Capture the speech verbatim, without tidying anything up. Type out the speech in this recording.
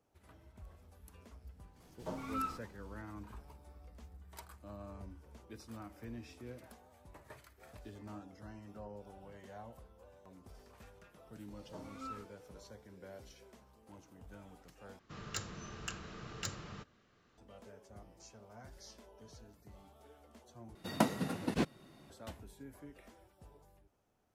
For the second round. Um, it's not finished yet. It's not drained all the way out. Um, pretty much I'm gonna save that for the second batch once we're done with the first. It's about that time to chillax. This is the Tone South Pacific.